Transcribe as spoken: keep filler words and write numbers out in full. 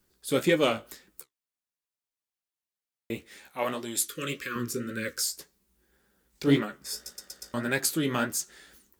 So if you have a, I want to lose twenty pounds in the next three months. On the next three months,